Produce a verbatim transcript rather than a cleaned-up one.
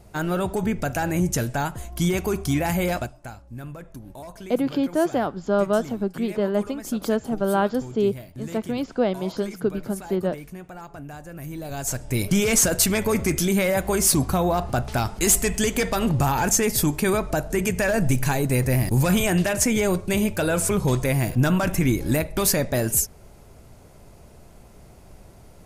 जानवरों को भी पता नहीं चलता कि ये कोई कीड़ा है या पत्ता। Number two, educators and observers have agreed that letting teachers have a larger say in secondary school admissions could be considered. देखने पर आप अंदाजा नहीं लगा सकते कि ये सच में कोई तितली है या कोई सूखा हुआ पत्ता। इस तितली के पंख बाहर से सूखे हुए पत्ते की तरह दिखाई देते हैं, वहीं अंदर से ये उतने ही कलरफुल होते हैं। Number three, लैक्टोसेपेल्स।